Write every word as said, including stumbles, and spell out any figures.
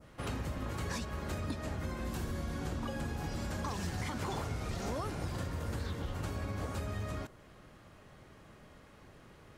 奥秘看破。